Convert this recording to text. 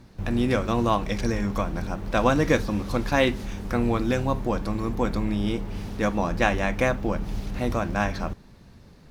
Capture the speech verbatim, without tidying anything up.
อันนี้เดี๋ยวต้องลองเอ็กซเรย์ดูก่อนนะครับแต่ว่าถ้าเกิดสมมติคนไข้กังวลเรื่องว่าปวดตรงนู้นปวดตรงนี้เดี๋ยวหมอจ่ายยาแก้ปวดให้ก่อนได้ครับ